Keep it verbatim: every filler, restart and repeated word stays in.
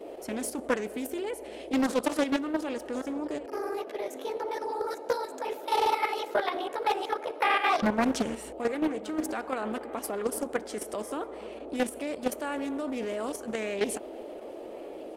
situaciones súper difíciles y nosotros ahí viéndonos al espejo así como que ay, pero es que no me gusto, estoy fea y fulanito me dijo que tal. No manches. Oigan, y de hecho me estoy acordando que pasó algo súper chistoso y es que yo estaba viendo videos de Isabel